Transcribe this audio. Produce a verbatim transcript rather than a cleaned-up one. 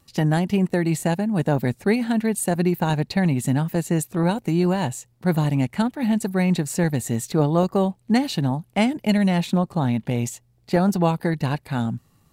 In nineteen thirty-seven, with over three hundred seventy-five attorneys in offices throughout the U S, providing a comprehensive range of services to a local, national, and international client base. Jones Walker dot com.